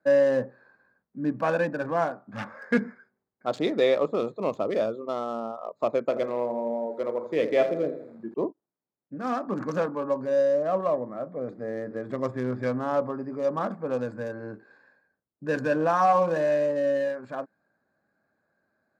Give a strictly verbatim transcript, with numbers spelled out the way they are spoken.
Eh, mi padre y tres más. ¿Ah, sí? De ostras, esto no lo sabía, es una faceta que no que no conocía. ¿Y qué haces en YouTube? No, pues cosas, pues lo que he hablado alguna vez, pues de derecho constitucional, político y demás, pero desde el desde el lado de, o sea,